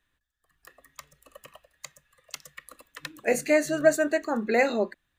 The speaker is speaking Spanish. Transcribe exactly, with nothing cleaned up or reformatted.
Es que eso es bastante complejo.